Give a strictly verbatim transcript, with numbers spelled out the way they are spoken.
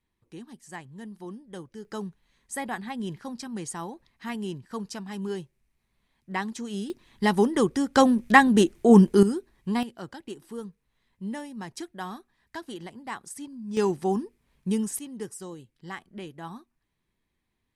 Kế hoạch giải ngân vốn đầu tư công giai đoạn hai nghìn không trăm mười sáu đến hai nghìn không trăm hai mươi. Đáng chú ý là vốn đầu tư công đang bị ùn ứ ngay ở các địa phương, nơi mà trước đó các vị lãnh đạo xin nhiều vốn nhưng xin được rồi lại để đó.